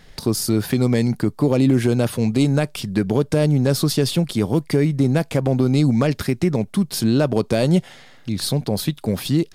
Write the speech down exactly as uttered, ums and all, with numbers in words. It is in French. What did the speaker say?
ce phénomène que Coralie Lejeune a fondé N A C de Bretagne, une association qui recueille des nacs abandonnés ou maltraités dans toute la Bretagne. Ils sont ensuite confiés